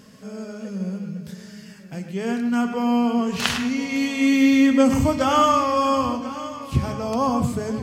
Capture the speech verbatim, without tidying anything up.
اگر نباشی به خدا کلافل